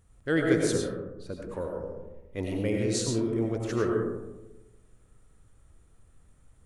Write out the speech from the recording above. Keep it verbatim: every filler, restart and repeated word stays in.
"Very good, sir," said the corporal, and he made his salute and withdrew.